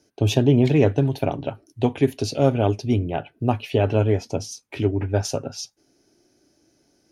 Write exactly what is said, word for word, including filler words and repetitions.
De kände ingen vrede mot varandra, dock lyftes överallt vingar, nackfjädrar restes, klor vässades.